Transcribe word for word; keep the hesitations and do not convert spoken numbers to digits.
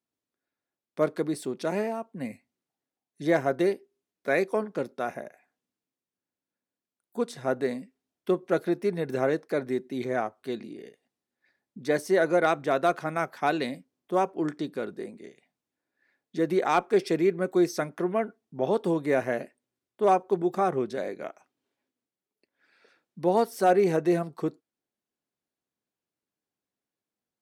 पर कभी सोचा है आपने, यह हदें तय कौन करता है? कुछ हदें तो प्रकृति निर्धारित कर देती है आपके लिए। जैसे अगर आप ज़्यादा खाना खा लें तो आप उल्टी कर देंगे। यदि आपके शरीर में कोई संक्रमण बहुत हो गया है तो आपको बुखार हो जाएगा। बहुत सारी हदें हम खुद